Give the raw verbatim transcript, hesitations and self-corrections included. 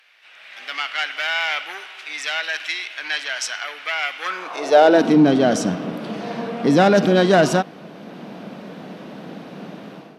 عندما قال باب إزالة النجاسة أو باب إزالة النجاسة، إزالة النجاسة